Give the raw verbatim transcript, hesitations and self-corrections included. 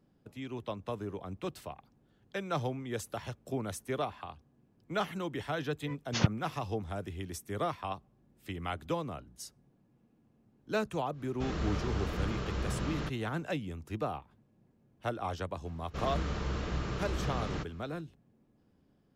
تنتظر أن تدفع. إنهم يستحقون استراحة. نحن بحاجة أن نمنحهم هذه الاستراحة في ماكدونالدز. لا تعبر وجوه الفريق التسويقي عن أي انطباع. هل أعجبهم ما قال؟ هل شعروا بالملل؟